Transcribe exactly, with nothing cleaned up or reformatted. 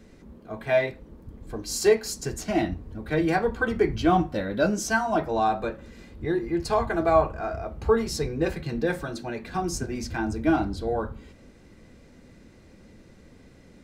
okay, from six to ten, okay? You have a pretty big jump there. It doesn't sound like a lot, but you're, you're talking about a, a pretty significant difference when it comes to these kinds of guns. Or